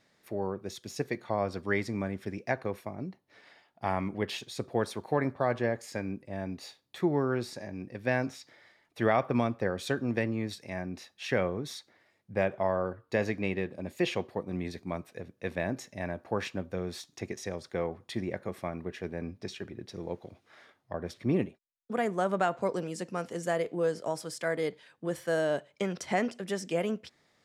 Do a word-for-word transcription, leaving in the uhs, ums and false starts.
for the specific cause of raising money for the Echo Fund, um, which supports recording projects and, and tours and events. Throughout the month, there are certain venues and shows that are designated an official Portland Music Month ev- event, and a portion of those ticket sales go to the Echo Fund, which are then distributed to the local artist community. What I love about Portland Music Month is that it was also started with the intent of just getting people